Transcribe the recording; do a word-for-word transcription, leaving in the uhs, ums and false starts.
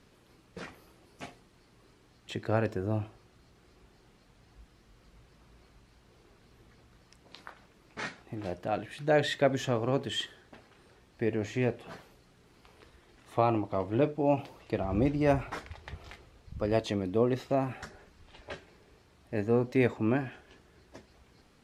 Ce carete, da. Η κατάληψη. Εντάξει, κάποιους αγρότες περιουσία του. Φάρμακα βλέπω, κεραμίδια, παλιά τσεμεντόλιθα. Εδώ τι έχουμε?